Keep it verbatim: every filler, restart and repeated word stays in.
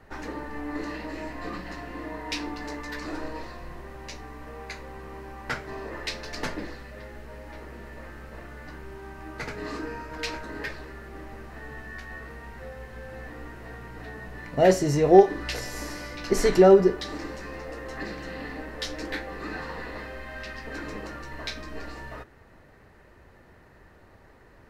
Ouais, c'est zéro. Et c'est Cloud.